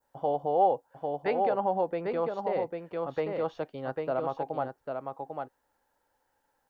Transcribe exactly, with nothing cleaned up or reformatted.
方法を勉強の方法を勉強して勉強した気になったらまあここまで